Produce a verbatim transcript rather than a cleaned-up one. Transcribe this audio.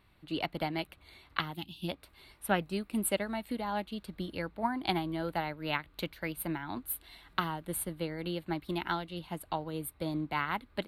epidemic uh, that hit. So I do consider my food allergy to be airborne, and I know that I react to trace amounts. Uh, the severity of my peanut allergy has always been bad, but